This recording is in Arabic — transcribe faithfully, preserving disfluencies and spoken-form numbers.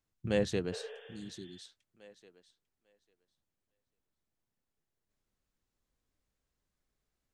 ماشي يا باشا. ماشي يا باشا.